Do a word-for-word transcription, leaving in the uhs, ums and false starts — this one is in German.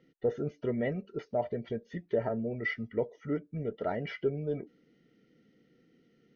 Das Instrument ist nach dem Prinzip der harmonischen Blockflöten mit rein stimmenden